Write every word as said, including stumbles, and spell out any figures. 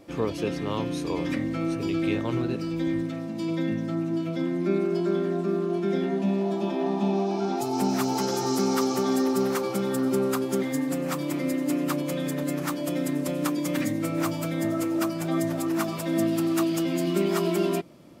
process now, so I'm just going to get on with it.